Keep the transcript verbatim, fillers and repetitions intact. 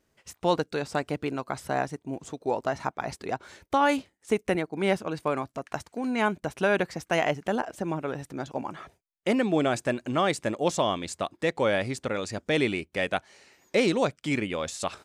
sitten poltettu jossain kepinnokassa ja sitten mun suku oltaisi häpäisty. Ja, tai sitten joku mies olisi voinut ottaa tästä kunnian, tästä löydöksestä ja esitellä se mahdollisesti myös omanaan. Ennen muinaisten naisten osaamista, tekoja ja historiallisia peliliikkeitä ei lue kirjoissa